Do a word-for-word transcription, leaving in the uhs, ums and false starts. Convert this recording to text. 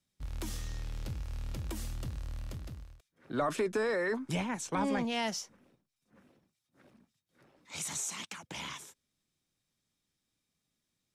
Lovely day. Yes, lovely. Mm, yes. He's a psychopath.